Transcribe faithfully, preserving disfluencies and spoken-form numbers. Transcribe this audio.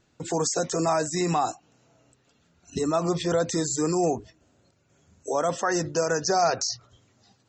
فرصة عظيمة لمغفرة الذنوب ورفع الدرجات